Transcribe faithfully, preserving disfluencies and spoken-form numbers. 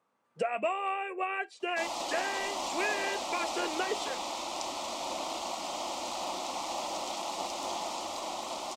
The boy watched the exchange with fascination.